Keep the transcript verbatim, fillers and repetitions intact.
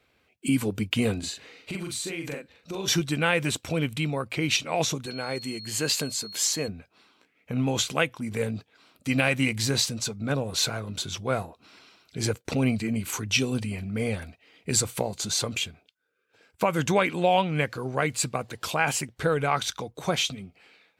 Evil begins. He would say that those who deny this point of demarcation also deny the existence of sin, and most likely then deny the existence of mental asylums as well, as if pointing to any fragility in man is a false assumption. Father Dwight Longnecker writes about the classic paradoxical questioning